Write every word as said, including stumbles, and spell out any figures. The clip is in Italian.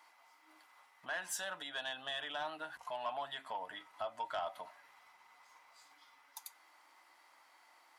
Meltzer vive nel Maryland con la moglie Cory, avvocato.